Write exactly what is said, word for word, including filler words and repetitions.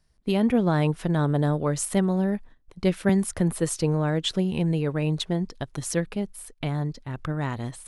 The underlying phenomena were similar, the difference consisting largely in the arrangement of the circuits and apparatus.